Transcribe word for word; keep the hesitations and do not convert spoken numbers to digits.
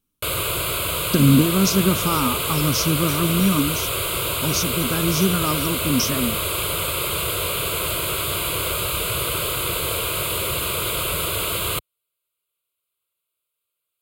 També vas agafar a les seves reunions el secretari general del Consell.